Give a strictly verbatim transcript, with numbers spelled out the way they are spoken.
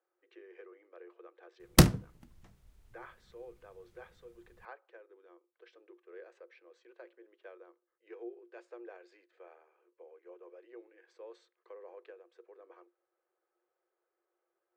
که هروئین برای خودم تزریق می‌کردم. ده سال دوازده سال بود که ترک کرده بودم، داشتم دکترای عصب شناسی رو تکمیل می‌کردم. یهو دستم لرزید و با یادآوری اون احساس کارو رها کردم، سپردم به هم.